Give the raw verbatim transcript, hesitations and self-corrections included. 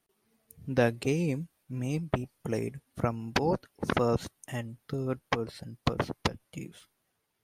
The game may be played from both first and third person perspectives.